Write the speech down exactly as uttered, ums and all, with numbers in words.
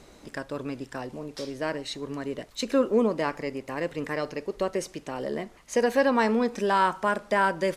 indicatori medicali, monitorizare și urmărire. Ciclul unu de acreditare, prin care au trecut toate spitalele, se referă mai mult la partea de